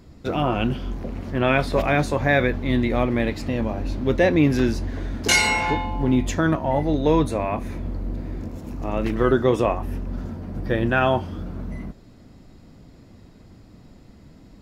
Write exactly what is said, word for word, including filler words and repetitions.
on, and I also I also have it in the automatic standbys. What that means is when you turn all the loads off, uh, the inverter goes off. Okay, now